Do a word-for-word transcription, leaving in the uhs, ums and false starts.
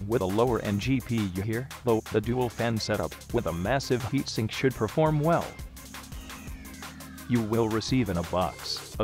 with a lower-end G P U here, though the dual-fan setup with a massive heatsink should perform well. You will receive in a box